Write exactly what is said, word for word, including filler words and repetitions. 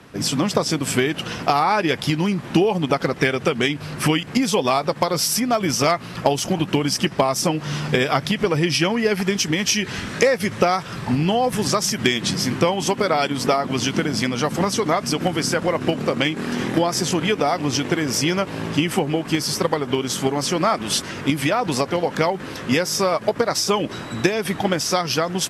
Isso não está sendo feito. A área aqui no entorno da cratera também foi isolada para sinalizar aos condutores que passam é, aqui pela região e, evidentemente, evitar novos acidentes. Então, os operários da Águas de Teresina já foram acionados. Eu conversei agora há pouco também com a assessoria da Águas de Teresina, que informou que esses trabalhadores foram acionados, enviados até o local, e essa operação deve começar já nos